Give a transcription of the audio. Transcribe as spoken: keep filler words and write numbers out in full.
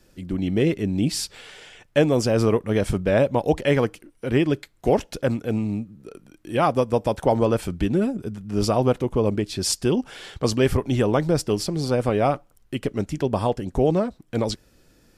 ik doe niet mee in Nice. En dan zijn ze er ook nog even bij, maar ook eigenlijk redelijk kort. En, en ja, dat, dat, dat kwam wel even binnen. De, de zaal werd ook wel een beetje stil. Maar ze bleef er ook niet heel lang bij stilstaan. Ze zei van, ja, ik heb mijn titel behaald in Kona. En als ik